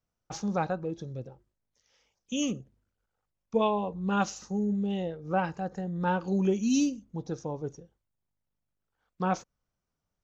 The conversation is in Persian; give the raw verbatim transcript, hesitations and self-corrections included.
مفهوم وحدت بهتون بدم. این با مفهوم وحدت مقوله‌ای متفاوته. مفهوم